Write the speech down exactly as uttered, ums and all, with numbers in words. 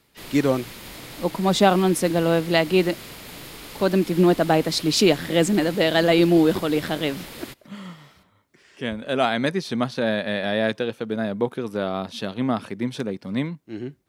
גדעון. או כמו שארנון סגל אוהב להגיד, קודם תבנו את הבית השלישי, אחרי זה נדבר על האם הוא יכול להיחרב. כן, לא, האמת היא שמה שהיה יותר יפה בעיניי הבוקר, זה השערים האחידים של העיתונים.